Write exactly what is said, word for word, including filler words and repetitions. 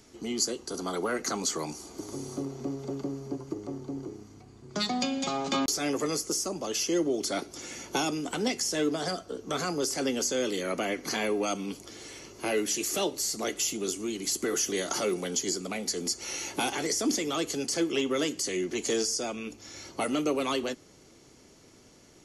Music, doesn't matter where it comes from. Sound of Runners to the Sun by Shearwater. Um, and next, so Mahan was telling us earlier about how um, how she felt like she was really spiritually at home when she's in the mountains. Uh, and it's something I can totally relate to, because um, I remember when I went